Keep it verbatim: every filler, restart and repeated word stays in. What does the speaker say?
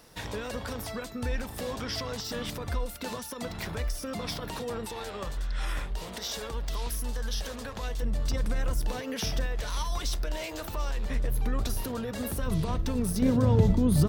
Ja, du kannst rappen, ey, du Vogelscheuche. Ich verkauf dir Wasser mit Quecksilber statt Kohlensäure. Und ich höre draußen deine Stimmgewalt. In dir hat wer das Bein gestellt. Au, ich bin hingefallen. Jetzt blutest du, Lebenserwartung Zero.